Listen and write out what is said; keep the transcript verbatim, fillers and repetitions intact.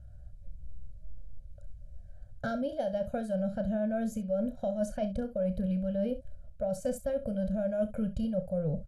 আমি লাডাখৰ জনসাধাৰণৰ জীৱন সহজসাধ্য কৰি তুলিবলৈ প্ৰচেষ্টাৰ কোনো ধৰণৰ ত্ৰুটি নকৰোঁ